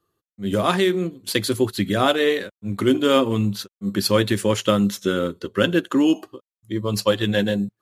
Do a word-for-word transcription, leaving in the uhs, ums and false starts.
Joachim, sechsundfünfzig Jahre, Gründer und bis heute Vorstand der, der Branded Group, wie wir uns heute nennen.